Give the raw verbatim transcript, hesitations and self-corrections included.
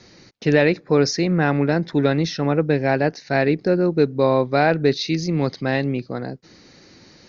که در یک پروسه معمولاً طولانی شما را به غلط فریب داده و به باور به چیزی مطمئن می‌کند.